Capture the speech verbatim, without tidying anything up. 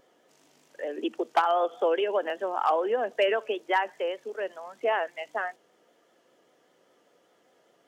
el diputado Osorio con esos audios. Espero que ya esté su renuncia en esa